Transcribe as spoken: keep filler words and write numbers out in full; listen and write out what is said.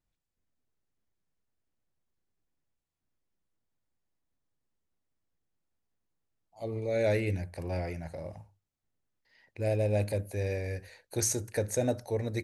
الله يعينك، الله يعينك. اه لا لا لا، كانت آه، قصة، كانت سنة كورونا دي